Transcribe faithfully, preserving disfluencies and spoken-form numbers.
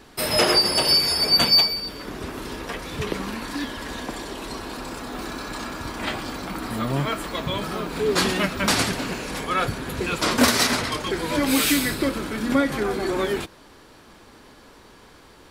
Все, мужчины, кто-то принимайте его.